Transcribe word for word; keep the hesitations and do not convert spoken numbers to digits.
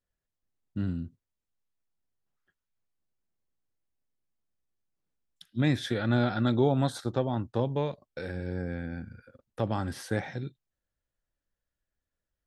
إمم. ماشي. أنا أنا جوّه مصر طبعًا طابة، آآ طبعًا الساحل.